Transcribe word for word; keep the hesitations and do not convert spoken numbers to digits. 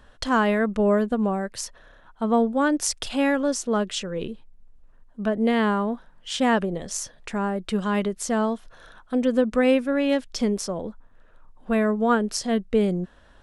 tire bore the marks of a once careless luxury, but now shabbiness tried to hide itself under the bravery of tinsel, where once had been